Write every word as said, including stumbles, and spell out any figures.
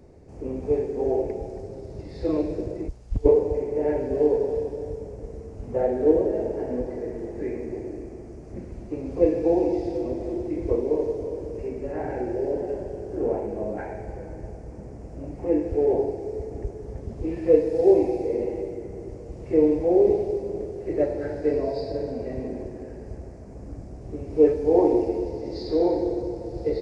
in quel luogo ci sono tutti coloro che da allora, da allora hanno creduto in me. In quel voi sono tutti coloro che da allora lo hanno amato. In quel voi, in quel voi che, che è un voi che da parte nostra non è nulla. In quel voi che è solo